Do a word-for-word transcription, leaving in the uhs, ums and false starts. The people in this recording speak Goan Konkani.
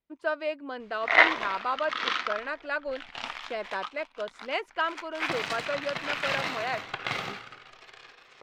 तुमचो वेग मंदावपी ह्या बाबत उपकरणाक लागून शेतांतलें कसलेंच काम करून घेवपाचो यत्न करप म्हळ्यार